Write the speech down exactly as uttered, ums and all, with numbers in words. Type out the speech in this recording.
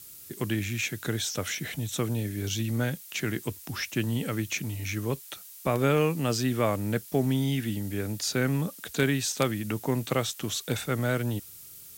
od Ježíše Krista všichni, co v něj věříme, čili odpuštění a věčný život, Pavel nazývá nepomíjivým věncem, který staví do kontrastu s efemérní